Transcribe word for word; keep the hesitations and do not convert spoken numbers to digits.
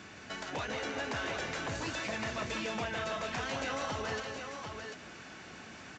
One in the night, we can never be a one of a kind.